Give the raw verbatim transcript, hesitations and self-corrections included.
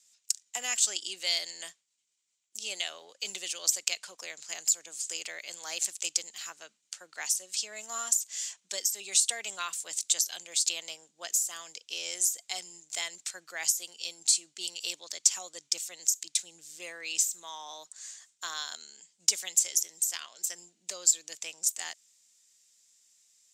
and actually even, you know, individuals that get cochlear implants sort of later in life if they didn't have a progressive hearing loss. But so you're starting off with just understanding what sound is and then progressing into being able to tell the difference between very small um, differences in sounds. And those are the things that